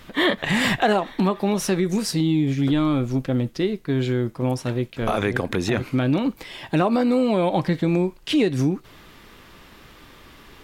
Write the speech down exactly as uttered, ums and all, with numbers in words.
Alors, moi, comment savez-vous, si Julien vous permettez, que je commence avec, euh, avec, grand plaisir. avec Manon. Alors Manon, euh, en quelques mots, qui êtes-vous ?